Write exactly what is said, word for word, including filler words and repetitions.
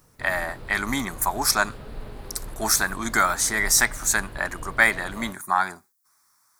af aluminium fra Rusland. Rusland udgør ca. seks procent af det globale aluminiumsmarked.